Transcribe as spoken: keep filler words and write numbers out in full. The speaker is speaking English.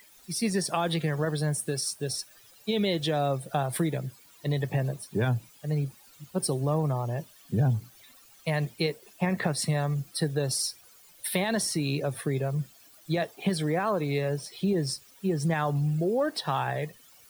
he sees this object and it represents this this image of uh, freedom and independence. Yeah. And then he, he puts a loan on it. Yeah. And it handcuffs him to this fantasy of freedom. Yet his reality is he is he is now more tied